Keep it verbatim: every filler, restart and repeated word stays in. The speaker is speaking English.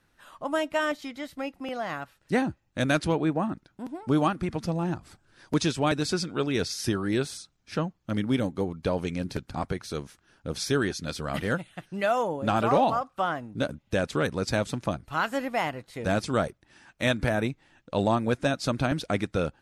Oh, my gosh, you just make me laugh. Yeah, and that's what we want. Mm-hmm. We want people to laugh, which is why this isn't really a serious show. I mean, we don't go delving into topics of, of seriousness around here. No, it's not all at all. About fun. No, that's right. Let's have some fun. Positive attitude. That's right. And, Patty, along with that, sometimes I get the